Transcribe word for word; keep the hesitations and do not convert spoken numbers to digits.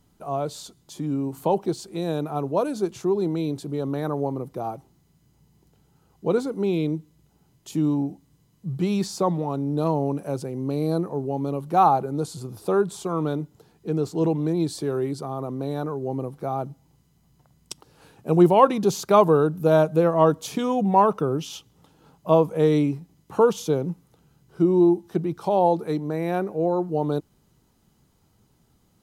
us to focus in on what does it truly mean to be a man or woman of God? What does it mean to be someone known as a man or woman of God? And this is the third sermon in this little mini-series on a man or woman of God. And we've already discovered that there are two markers of a person who could be called a man or woman.